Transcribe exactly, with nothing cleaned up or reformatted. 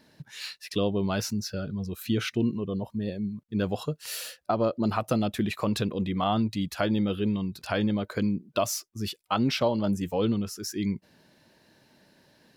Ich glaube meistens ja immer so vier Stunden oder noch mehr im, in der Woche. Aber man hat dann natürlich Content on Demand. Die Teilnehmerinnen und Teilnehmer können das sich anschauen, wann sie wollen. Und es ist eben